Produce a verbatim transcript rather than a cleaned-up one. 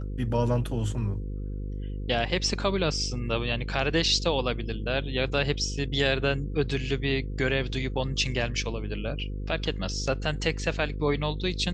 bir bağlantı olsun mu? Ya hepsi kabul aslında. Yani kardeş de olabilirler ya da hepsi bir yerden ödüllü bir görev duyup onun için gelmiş olabilirler. Fark etmez. Zaten tek seferlik bir oyun olduğu için